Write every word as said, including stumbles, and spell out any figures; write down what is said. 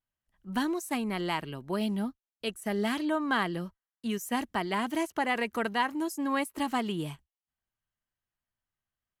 Vamos a inhalar lo bueno, exhalar lo malo y usar palabras para recordarnos nuestra valía.